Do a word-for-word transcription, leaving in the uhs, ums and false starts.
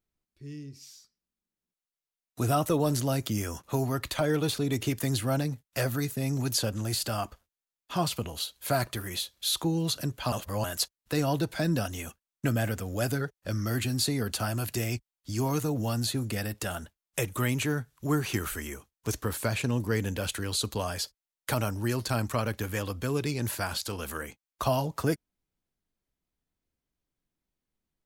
Peace. Without the ones like you, who work tirelessly to keep things running, everything would suddenly stop. Hospitals, factories, schools, and power plants, they all depend on you. No matter the weather, emergency, or time of day, you're the ones who get it done. At Grainger, we're here for you with professional-grade industrial supplies. Count on real-time product availability and fast delivery. Call, click.